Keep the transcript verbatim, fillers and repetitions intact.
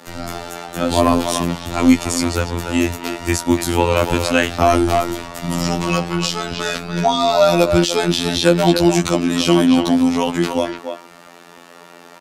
Voilà, voilà. Ah oui, qu'est-ce que vous avez oublié? Despo toujours dans la punchline. Ah oui, toujours dans la punchline, mais moi, la punchline, j'ai jamais entendu comme les gens ils l'entendent aujourd'hui, quoi.